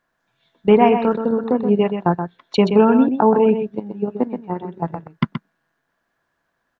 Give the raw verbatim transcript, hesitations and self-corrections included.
Bera aitortu dute lidertzat, Chevroni aurre egiten dioten eta herritarrek.